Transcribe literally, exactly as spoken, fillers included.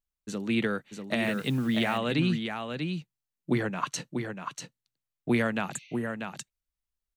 as a leader, as a leader. And in reality, and in reality, we are not. We are not. We are not. We are not.